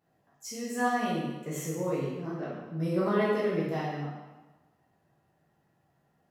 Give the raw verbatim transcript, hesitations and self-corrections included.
駐在員ってすごい、なんだろう、恵まれてるみたいな